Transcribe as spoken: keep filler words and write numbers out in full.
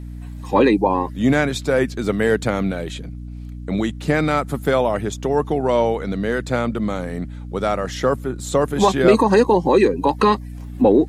凱利話 The United States is a maritime nation, and we cannot fulfill our historical role in the maritime domain without our surface, surface ship. 美國係一個海洋國家，冇